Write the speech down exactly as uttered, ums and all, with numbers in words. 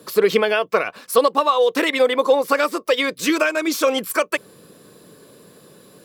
する暇があったらそのパワーをテレビのリモコンを探すっていう重大なミッションに使って